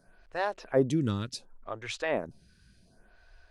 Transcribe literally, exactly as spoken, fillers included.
That I do not understand.